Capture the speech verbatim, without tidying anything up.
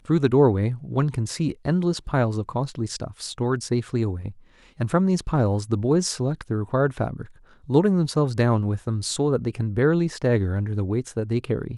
Through the doorway, one can see endless piles of costly stuff stored safely away, and from these piles the boys select the required fabric, loading themselves down with them so that they can barely stagger under the weights that they carry.